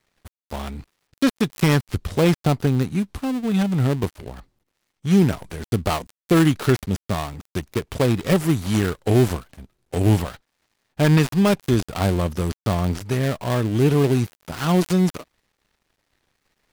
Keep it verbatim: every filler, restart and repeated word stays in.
fun. Just a chance to play something that you probably haven't heard before. You know there's about thirty Christmas songs that get played every year over and over. And as much as I love those songs, there are literally thousands